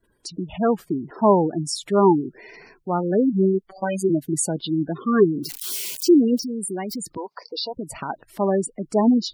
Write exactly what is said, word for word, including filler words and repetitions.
to be healthy, whole and strong, while leaving the poison of misogyny behind. Tim Minton's latest book, The Shepherd's Hut, follows a damaged